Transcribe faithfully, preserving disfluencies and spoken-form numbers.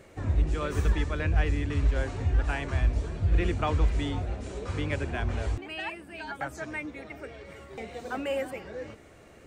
Enjoy with the people, and I really enjoyed the time and really proud of being being at the Gram Lab. Amazing, awesome and beautiful. Amazing.